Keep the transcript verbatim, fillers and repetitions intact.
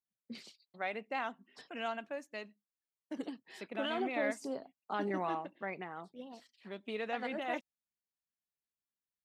Write it down. Put it on a Post-it. Stick it Put on it your on mirror. A Post-it on your wall right now. Yeah. Repeat it every day.